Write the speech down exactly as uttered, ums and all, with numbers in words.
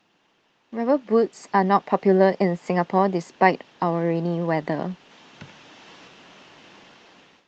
rubber boots are not popular in Singapore despite our rainy weather